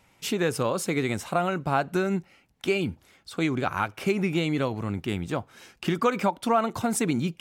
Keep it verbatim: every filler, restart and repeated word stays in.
실에서 세계적인 사랑을 받은 게임, 소위 우리가 아케이드 게임이라고 부르는 게임이죠. 길거리 격투로 하는 컨셉인 이